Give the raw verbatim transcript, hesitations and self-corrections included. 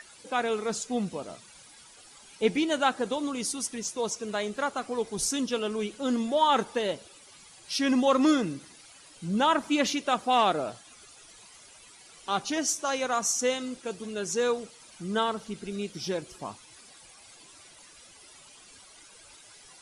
care îl răscumpără. E bine, dacă Domnul Iisus Hristos, când a intrat acolo cu sângele Lui în moarte și în mormânt, n-ar fi ieșit afară, acesta era semn că Dumnezeu n-ar fi primit jertfa.